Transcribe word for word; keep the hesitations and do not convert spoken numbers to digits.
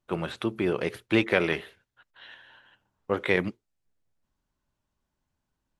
como estúpido, explícale, porque